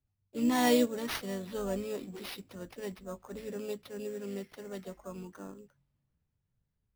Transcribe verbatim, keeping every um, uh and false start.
Intara y'Uburasirazuba niyo igifite abaturage bakora ibirometero n'ibirometero bajya kwa muganga.